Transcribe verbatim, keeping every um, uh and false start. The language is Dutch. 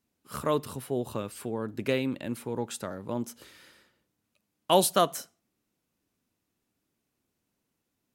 grote gevolgen voor de game en voor Rockstar. Want als dat